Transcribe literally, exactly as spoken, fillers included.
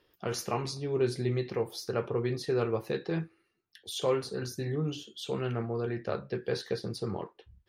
Als trams lliures limítrofs de la província d'Albacete, sols els dilluns són en la modalitat de pesca sense mort.